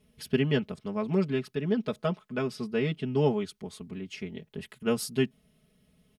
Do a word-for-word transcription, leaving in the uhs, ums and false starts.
экспериментов, но, возможно, для экспериментов там, когда вы создаете новые способы лечения. То есть, когда вы создаете